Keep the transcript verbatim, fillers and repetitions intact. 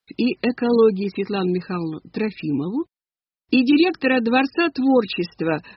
и экологии Светлану Михайловну Трофимову и директора Дворца творчества